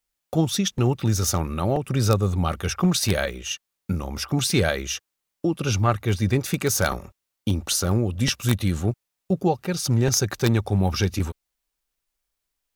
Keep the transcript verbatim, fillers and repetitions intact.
consiste na utilização não autorizada de marcas comerciais, nomes comerciais, outras marcas de identificação, impressão ou dispositivo ou qualquer semelhança que tenha como objetivo